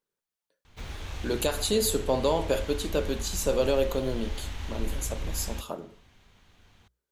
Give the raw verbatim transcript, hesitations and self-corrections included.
Le quartier cependant perd petit à petit sa valeur économique, malgré sa place centrale.